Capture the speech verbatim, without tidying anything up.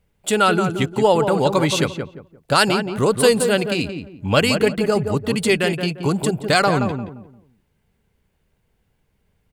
అంచనాలు ఎక్కువ అవటం ఒక విషయం, కానీ ప్రోత్సహించడానికి, మరీ గట్టిగా ఒత్తిడి చేయడానికి కొంచెం తేడా ఉంది.